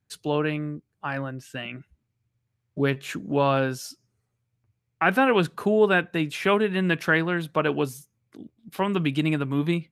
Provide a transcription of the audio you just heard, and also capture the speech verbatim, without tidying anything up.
exploding island thing, which was, I thought it was cool that they showed it in the trailers, but it was from the beginning of the movie.